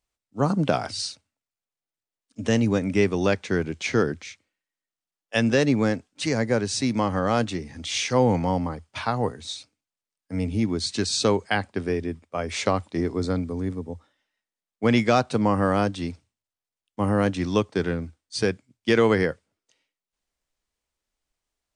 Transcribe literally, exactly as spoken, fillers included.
Ram Dass. Then he went and gave a lecture at a church. And then he went, gee, I got to see Maharaji and show him all my powers. I mean, he was just so activated by Shakti, it was unbelievable. When he got to Maharaji, Maharaji looked at him, said, get over here.